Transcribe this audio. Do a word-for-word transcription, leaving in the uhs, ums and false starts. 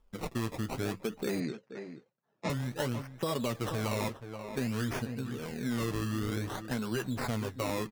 spiritual state, but they, I've, I've thought about this a lot in recent, you know, and written some about